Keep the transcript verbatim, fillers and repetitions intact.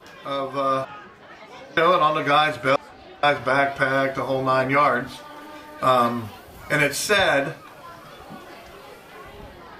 of, uh, you know, and on the guy's belt, guy's backpack, the whole nine yards. Um, and it said,